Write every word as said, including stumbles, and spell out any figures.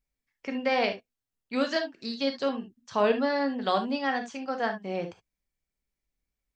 근데 요즘 이게 좀 젊은 러닝하는 친구들한테